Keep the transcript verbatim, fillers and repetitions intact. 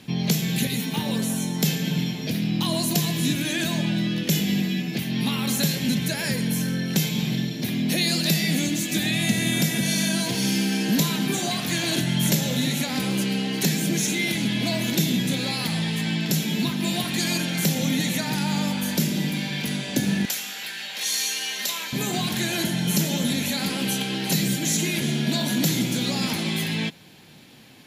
Geef alles, alles wat je wil, maar zet de tijd heel even stil. Maak me wakker voor je gaat, het is misschien nog niet te laat. Maak me wakker voor je gaat. Maak me wakker voor je gaat, het is misschien nog niet te laat.